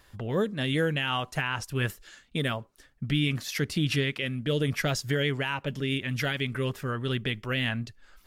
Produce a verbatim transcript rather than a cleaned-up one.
board. Now you're now tasked with, you know, being strategic and building trust very rapidly and driving growth for a really big brand.